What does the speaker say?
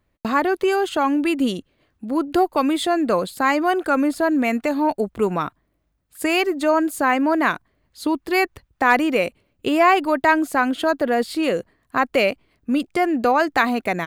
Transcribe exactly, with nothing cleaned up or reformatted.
ᱵᱷᱟᱨᱚᱛᱤᱭᱚ ᱥᱚᱝᱵᱤᱫᱷᱤ ᱵᱩᱫᱽᱫᱷᱚ ᱠᱚᱢᱤᱥᱚᱱ ᱫᱚ Simon commission ᱢᱮᱱᱛᱮᱦᱚᱸ ᱩᱯᱨᱩᱢᱟ ᱾ ᱥᱮᱨ ᱡᱚᱱ ᱥᱟᱭᱢᱚᱱ ᱟᱜ ᱥᱩᱛᱨᱮᱫ ᱛᱟᱹᱨᱤᱨᱮ ᱮᱭᱟᱭ ᱜᱚᱴᱟᱝ ᱥᱟᱝᱥᱚᱫ ᱨᱟᱹᱥᱤᱭᱟᱹ ᱟᱛᱮ ᱢᱤᱫᱴᱟᱝ ᱫᱚᱞ ᱛᱟᱦᱮᱸ ᱠᱟᱱᱟ ᱾